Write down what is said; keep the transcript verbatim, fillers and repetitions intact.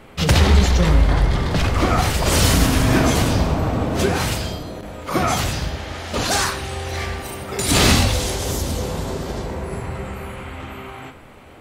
has been destroyed.